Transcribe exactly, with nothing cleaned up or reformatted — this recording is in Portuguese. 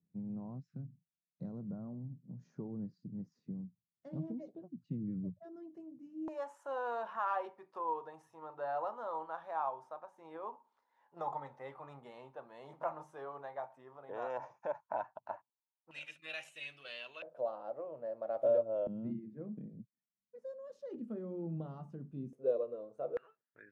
Nossa, ela dá um, um show nesse, nesse filme. É um filme super antigo. Eu não entendi essa hype toda em cima dela, não, na real, sabe assim, eu não comentei com ninguém também, pra não ser o negativo, nem nada. É. Nem desmerecendo ela. Claro, né, maravilhosa, incrível. Uhum. Mas eu não achei que foi o masterpiece dela, não, sabe?